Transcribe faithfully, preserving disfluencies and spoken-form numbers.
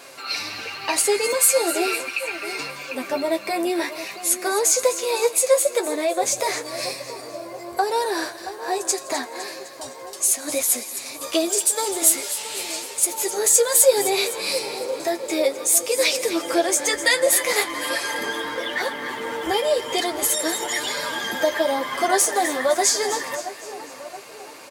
焦りますよね。中村くんには少しだけ操らせてもらいました。あらら、入っちゃった。そうです、現実なんです。絶望しますよね。だって好きな人を殺しちゃったんですから。あ、何言ってるんですか？だから殺すのは私じゃなくて